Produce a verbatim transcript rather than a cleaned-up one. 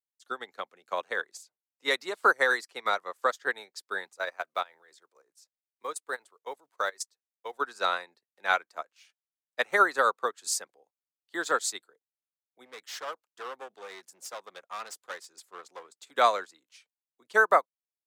grooming company called Harry's. The idea for Harry's came out of a frustrating experience I had buying razor blades. Most brands were overpriced, over-designed, and out of touch. At Harry's, our approach is simple. Here's our secret. We make sharp, durable blades and sell them at honest prices for as low as two dollars each. We care about